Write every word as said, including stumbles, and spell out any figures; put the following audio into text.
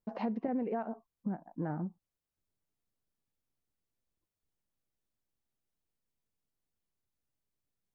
تحب تعمل إيه؟ نعم.